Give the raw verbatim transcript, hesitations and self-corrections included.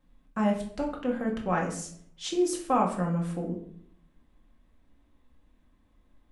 I've talked to her twice. She is far from a fool.